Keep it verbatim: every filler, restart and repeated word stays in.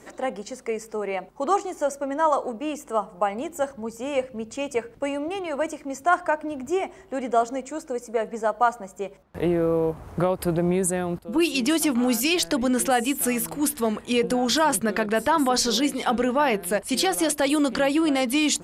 трагическая история. Художница вспоминала убийства в больницах, музеях, мечетях. По ее мнению, в этих местах, как нигде, люди должны чувствовать себя в безопасности. Вы идете в музей, чтобы насладиться искусством, и это ужасно, когда там ваша жизнь обрывается. Сейчас я стою на краю и надеюсь,